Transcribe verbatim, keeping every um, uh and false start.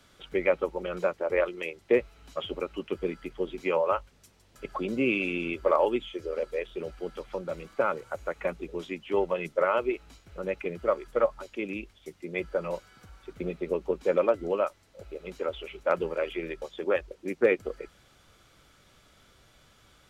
spiegato come è andata realmente, ma soprattutto per i tifosi viola, e quindi Vlahović dovrebbe essere un punto fondamentale. Attaccanti così giovani, bravi, non è che ne trovi, però anche lì se ti mettono, se ti metti col coltello alla gola, ovviamente la società dovrà agire di conseguenza. Ripeto,